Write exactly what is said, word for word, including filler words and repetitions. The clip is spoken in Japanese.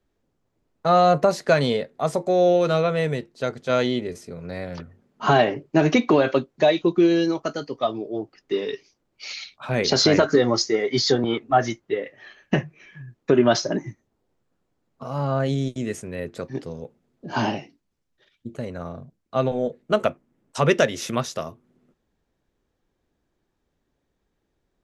ああ、確かに、あそこ眺めめちゃくちゃいいですよね。はい。なんか結構やっぱ外国の方とかも多くて、はい、写真撮はい。影もして一緒に混じって撮りましたね。ああ、いいですね。ちょっと、はい。見たいな。あの、なんか、食べたりしました？